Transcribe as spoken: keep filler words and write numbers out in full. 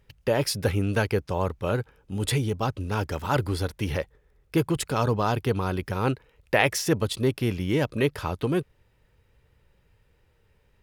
tax دہندہ کے طور پر، مجھے یہ بات ناگوار گزرتی ہے کہ کچھ کاروبار کے مالکان ٹیکس سے بچنے کے لیے اپنے کھاتوں میں